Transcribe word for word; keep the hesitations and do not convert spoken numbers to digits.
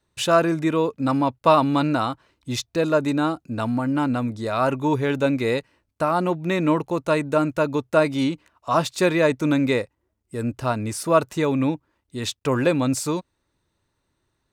ಹುಷಾರಿಲ್ದಿರೋ ನಮ್ಮಪ್ಪ ಅಮ್ಮನ್ನ ಇಷ್ಟೆಲ್ಲ ದಿನ ನಮ್ಮಣ್ಣ ನಮ್ಗ್ ಯಾರ್ಗೂ ಹೇಳ್ದಂಗೆ ತಾನೊಬ್ನೇ ನೋಡ್ಕೊತಾ ಇದ್ದಾಂತ ಗೊತ್ತಾಗಿ ಆಶ್ಚರ್ಯ ಆಯ್ತು ನಂಗೆ. ಎಂಥ ನಿಸ್ವಾರ್ಥಿ ಅವ್ನು, ಎಷ್ಟೊಳ್ಳೆ ಮನ್ಸು!